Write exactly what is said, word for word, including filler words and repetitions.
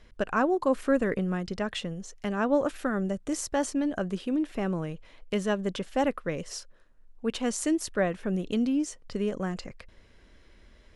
But I will go further in my deductions, and I will affirm that this specimen of the human family is of the Japhetic race, which has since spread from the Indies to the Atlantic.